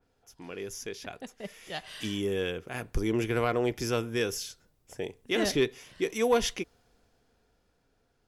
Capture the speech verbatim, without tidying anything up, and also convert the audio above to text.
Mereço ser chato. yeah. E uh, ah, podíamos gravar um episódio desses. Sim. Eu, yeah. acho que, eu, eu acho que